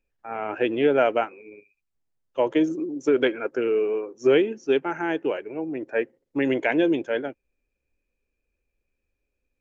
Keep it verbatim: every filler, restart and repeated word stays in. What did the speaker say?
À, hình như là bạn có cái dự định là từ dưới dưới ba mươi hai tuổi đúng không? Mình thấy mình mình cá nhân mình thấy là